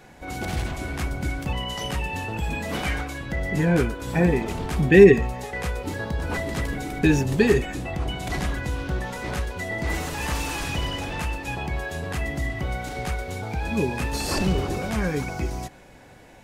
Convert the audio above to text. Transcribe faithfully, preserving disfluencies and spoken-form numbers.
Yo, hey, big. It's big. Oh, so laggy.